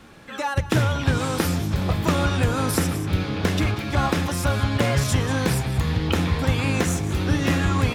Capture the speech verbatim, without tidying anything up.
Gotta cut loose, pull loose, kick off for Sunday shoes. Please, Louis.